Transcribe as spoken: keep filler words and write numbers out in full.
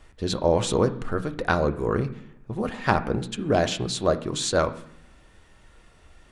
It is also a perfect allegory of what happens to rationalists like yourself.